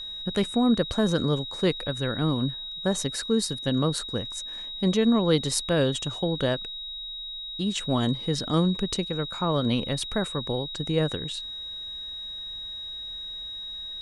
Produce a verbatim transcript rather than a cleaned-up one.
but they formed a pleasant little clique of their own, less exclusive than most cliques, and generally disposed to hold up each one his own particular colony as preferable to the others.